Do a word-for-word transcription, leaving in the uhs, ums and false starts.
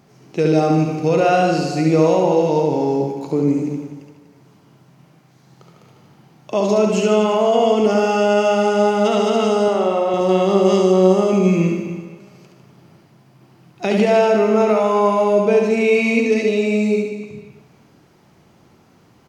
دلم پر از ضیا کنی. آقا جانم اگر مرا بدیده ای